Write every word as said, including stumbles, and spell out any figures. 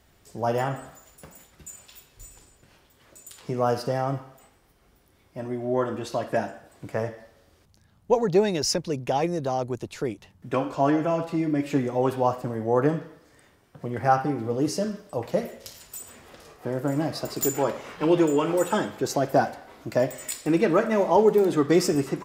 Lie down. He lies down, and reward him just like that, okay? What we're doing is simply guiding the dog with the treat. Don't call your dog to you. Make sure you always walk and reward him. When you're happy, release him. Okay. Very, very nice. That's a good boy. And we'll do it one more time, just like that, okay? And again, right now, all we're doing is we're basically